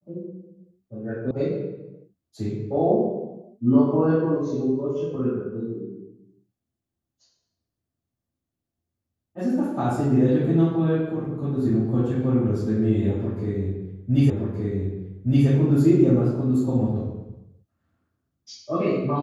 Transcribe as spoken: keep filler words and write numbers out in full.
el resto de, sí, o no poder conducir un coche por el resto de tu vida. Eso está fácil, diría yo que no poder cor- conducir un coche por el resto de mi vida porque ni sé, porque ni sé conducir y además conduzco moto. Ok, vamos.